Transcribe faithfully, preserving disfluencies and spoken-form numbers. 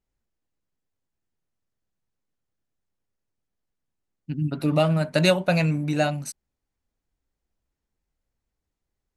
Mm, betul banget. Tadi aku pengen bilang